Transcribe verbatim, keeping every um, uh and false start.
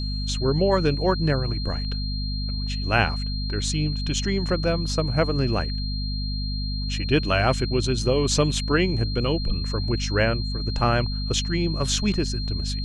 were more than ordinarily bright, and when she laughed, there seemed to stream from them some heavenly light. When she did laugh, it was as though some spring had been opened from which ran for the time a stream of sweetest intimacy.